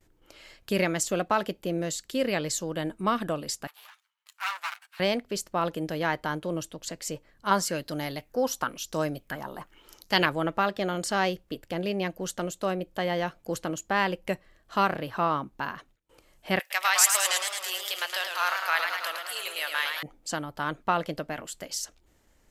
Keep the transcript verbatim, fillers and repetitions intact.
Kirjamessuilla palkittiin myös kirjallisuuden mahdollistajia. Rehnqvist-palkinto jaetaan tunnustukseksi ansioituneelle kustannustoimittajalle. Tänä vuonna palkinnon sai pitkän linjan kustannustoimittaja ja kustannuspäällikkö Harri Haanpää. Herkkävaistoinen, tinkimätön, arkailematon, ilmiömäinen, sanotaan palkintoperusteissa.